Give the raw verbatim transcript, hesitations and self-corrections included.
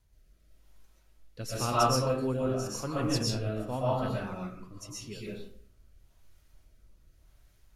Das Fahrzeug wurde als konventionelle Formrennwagen konzipiert.